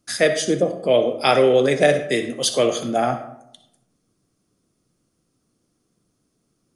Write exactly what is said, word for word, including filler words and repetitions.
Achub swyddogol ar ôl ei dderbyn os gwelwch yn dda.